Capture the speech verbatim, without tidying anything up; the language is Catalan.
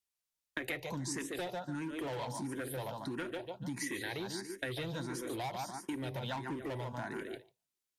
Aquest concepte no inclou els llibres de lectura, diccionaris, agendes escolars i material complementari.